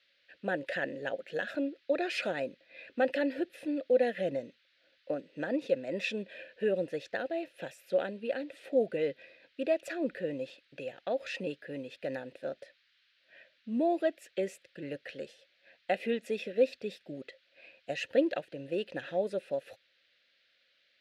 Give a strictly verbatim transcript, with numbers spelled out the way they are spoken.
Man kann laut lachen oder schreien, man kann hüpfen oder rennen. Und manche Menschen hören sich dabei fast so an wie ein Vogel, wie der Zaunkönig, der auch Schneekönig genannt wird. Moritz ist glücklich. Er fühlt sich richtig gut. Er springt auf dem Weg nach Hause vor Freude.